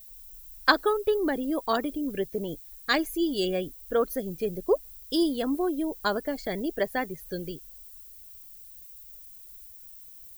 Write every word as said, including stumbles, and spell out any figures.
Accounting మరియు auditing వృత్తిని ICAI ప్రోత్సహించేందుకు ఈ ఎంఒయు అవకాశాన్ని ప్రసాదిస్తుంది.